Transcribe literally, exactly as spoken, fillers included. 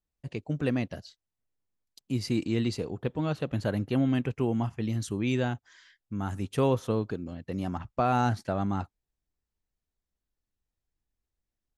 que cumple metas. Y, sí, y él dice, usted póngase a pensar en qué momento estuvo más feliz en su vida, más dichoso, que donde tenía más paz, estaba más